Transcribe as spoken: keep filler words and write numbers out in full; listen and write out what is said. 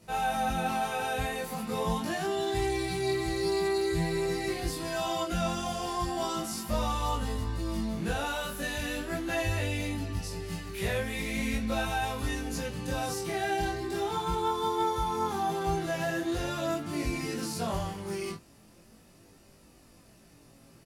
Life of golden leaves, we all know once falling, nothing remains, carried by winds at dusk and dawn. Let love be the song we